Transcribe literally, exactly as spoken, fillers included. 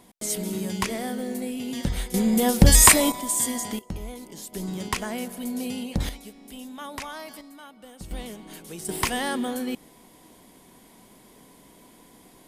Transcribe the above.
You'll never leave. You never say this is the end. You spend your life with me. You be my wife and my best friend. Raise a family.